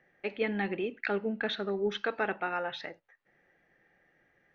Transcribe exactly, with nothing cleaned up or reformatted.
sec i ennegrit que algun caçador busca per apagar la set.